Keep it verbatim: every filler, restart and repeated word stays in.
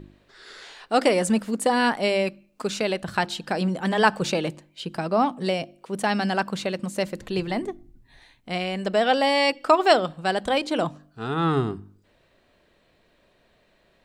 אוקיי, אז מקבוצה כושלת אחת, עם הנהלה כושלת, שיקגו, לקבוצה עם הנהלה כושלת נוספת, קליבלנד. נדבר על קורבר ועל הטרייד שלו. אה.